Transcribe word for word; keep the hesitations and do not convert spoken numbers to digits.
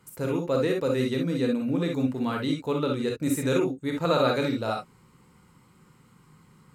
ಸ್ಥರು ಪದೇ ಪದೇ ಎಮ್ಮೆಯನ್ನು ಮೂಲೆಗುಂಪು ಮಾಡಿ ಕೊಲ್ಲಲು ಯತ್ನಿಸಿದರೂ ವಿಫಲರಾಗಲಿಲ್ಲ.